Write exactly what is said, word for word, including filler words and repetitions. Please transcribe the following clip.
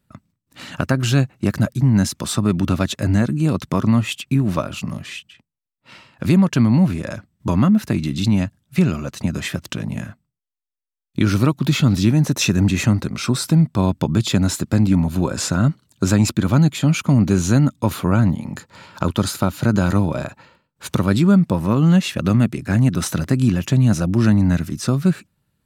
a także jak na inne sposoby budować energię, odporność i uważność. Wiem, o czym mówię, bo mam w tej dziedzinie wieloletnie doświadczenie. Już w roku tysiąc dziewięćset siedemdziesiątym szóstym, po pobycie na stypendium w U S A, zainspirowany książką The Zen of Running autorstwa Freda Roe, wprowadziłem powolne, świadome bieganie do strategii leczenia zaburzeń nerwicowych